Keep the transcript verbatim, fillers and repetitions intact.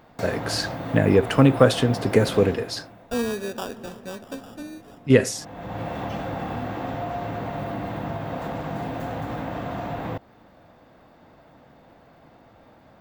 legs. Now you have twenty questions to guess what it is. Yes.